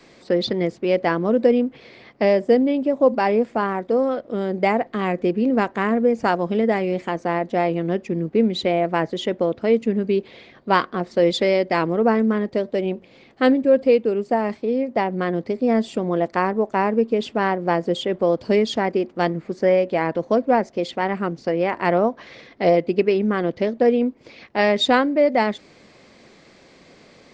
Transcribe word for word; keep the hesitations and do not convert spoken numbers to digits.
افزایش نسبی دما رو داریم. ضمن اینکه خب برای فردا در اردبیل و غرب سواحل دریای خزر جریانات جنوبی میشه، وزش بادهای جنوبی و افزایش دما رو برای مناطق داریم. همینطور طی دو روز اخیر در مناطقی از شمال غرب و غرب کشور وزش بادهای شدید و نفوذ گرد و خاک رو از کشور همسایه عراق دیگه به این مناطق داریم. شنبه در